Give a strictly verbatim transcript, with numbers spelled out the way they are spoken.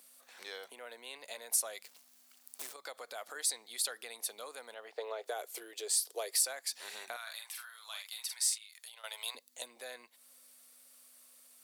Yeah. You know what I mean? And it's like, you hook up with that person, you start getting to know them and everything like that through just, like, sex, mm-hmm. uh, and through, like, intimacy, you know what I mean? And then